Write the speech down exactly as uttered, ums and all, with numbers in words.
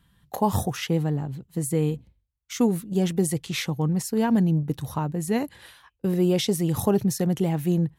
כוח חושב עליו, וזה, שוב, יש בזה כישרון מסוים, אני בטוחה בזה, ויש איזו יכולת מסוימת להבין